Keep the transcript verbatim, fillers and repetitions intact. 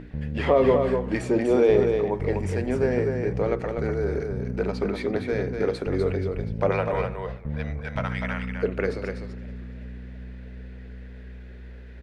Yo hago diseño de, como que el diseño de, de toda la parte de, de las soluciones de, de los servidores para la nube, de, de, para migrar de empresas.